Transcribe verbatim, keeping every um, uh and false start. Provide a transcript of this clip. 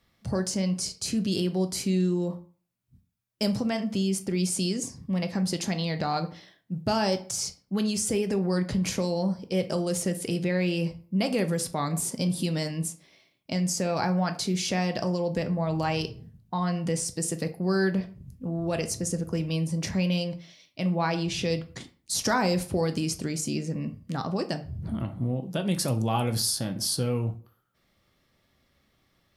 important to be able to implement these three C's when it comes to training your dog. But when you say the word control, it elicits a very negative response in humans. And so I want to shed a little bit more light on this specific word, what it specifically means in training, and why you should strive for these three C's and not avoid them. Oh, well, that makes a lot of sense. So